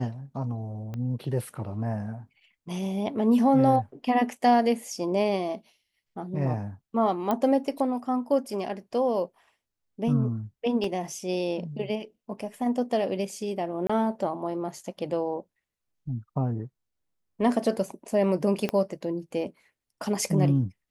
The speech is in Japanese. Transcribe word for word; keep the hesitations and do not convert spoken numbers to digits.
ね、あの、人気ですからね。ねえ、まあ、日本のえキャラクターですしね。あえ、えの、え、まあ、まとめてこの観光地にあると便、うん。便利だし、うれ、お客さんにとったら嬉しいだろうなとは思いましたけど、はい。なんかちょっとそそれもドン・キホーテと似て悲しくなり。うん。